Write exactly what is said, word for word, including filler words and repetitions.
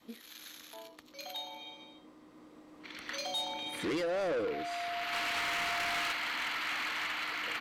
Three of those.